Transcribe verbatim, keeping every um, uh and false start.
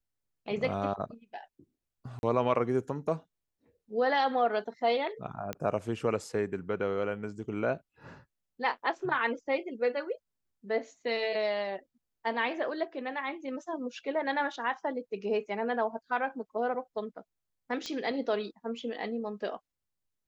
عايزاك تحكي آه، لي بقى. ولا مرة جيت طنطا. ولا مرة، تخيل. ما تعرفيش ولا السيد البدوي ولا الناس دي كلها. لا، اسمع عن السيد البدوي بس. آه، انا عايزه اقول لك ان انا عندي مثلا مشكله ان انا مش عارفه الاتجاهات. يعني انا لو هتحرك من القاهره اروح طنطا، همشي من انهي طريق؟ همشي من انهي منطقه؟